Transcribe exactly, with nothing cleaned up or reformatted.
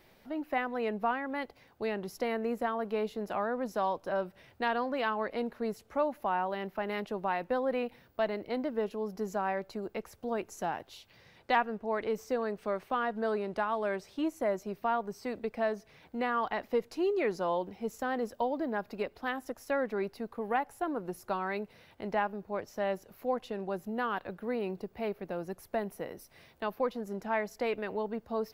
Loving family environment, we understand these allegations are a result of not only our increased profile and financial viability, but an individual's desire to exploit such. Davenport is suing for five million dollars. He says he filed the suit because now at fifteen years old, his son is old enough to get plastic surgery to correct some of the scarring, and Davenport says Fortune was not agreeing to pay for those expenses. Now, Fortune's entire statement will be posted